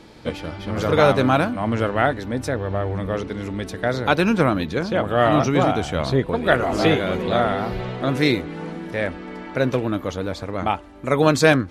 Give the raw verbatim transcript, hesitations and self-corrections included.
Això, això. Has trucat a ta mare? No, el meu germà, que és metge, que per alguna cosa tens un metge a casa. Ah, tens un germà metge? Sí, home, clar. No us ho havia dit, això? Sí, com que no? Sí, clar. En fi, què? Pren-te alguna cosa allà, Cervà. Va. Recomencem.